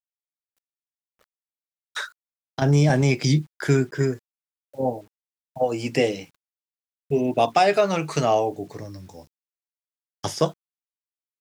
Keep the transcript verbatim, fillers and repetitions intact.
아니, 아니, 그, 이- 그, 그, 어, 어, 이대. 그, 막 빨간 헐크 나오고 그러는 거. 봤어?